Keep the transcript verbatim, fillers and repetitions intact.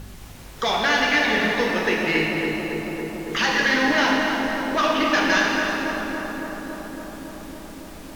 ก่อนหน้านี้แค่เห็นตัวปกติดีใครจะไปรู้ล่ะว่าเขาคิดแบบนั้น